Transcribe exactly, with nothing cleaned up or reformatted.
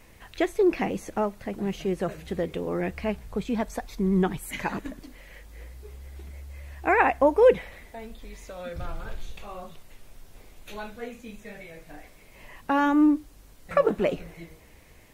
Just in case, I'll take my shoes off to the door, okay? Because you have such nice carpet. All right, all good. Thank you so much. Oh, well, I'm pleased he's going to be okay. Um, probably.